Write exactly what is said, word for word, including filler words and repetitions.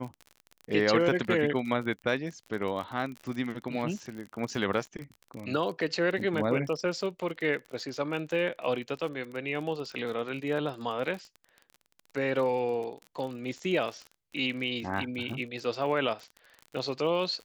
Qué Eh, ahorita chévere te que... platico más detalles, pero ajá, tú dime cómo, Ujú. has cele- cómo celebraste con, No, qué chévere con que tu me madre. cuentas eso porque precisamente ahorita también veníamos de celebrar el Día de las Madres, pero con mis tías y mis, y Ah, mi, ajá. y mis dos abuelas. Nosotros